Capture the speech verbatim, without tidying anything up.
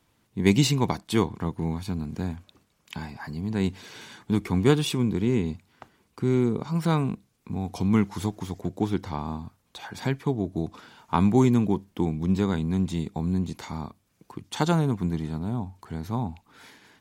매기신 거 맞죠? 라고 하셨는데 아, 아닙니다. 이 경비 아저씨 분들이 그 항상 뭐 건물 구석구석 곳곳을 다 잘 살펴보고 안 보이는 곳도 문제가 있는지 없는지 다 그 찾아내는 분들이잖아요. 그래서